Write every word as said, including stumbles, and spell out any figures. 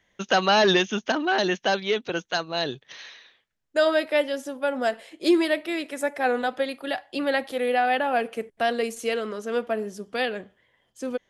Está mal, eso está mal, está bien, pero está mal. No, me cayó súper mal. Y mira que vi que sacaron una película y me la quiero ir a ver a ver qué tal lo hicieron. No sé, me parece súper, súper.